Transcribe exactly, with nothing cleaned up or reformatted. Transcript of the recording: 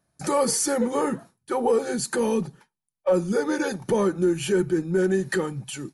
thus similar to what is called a limited partnership in many countries.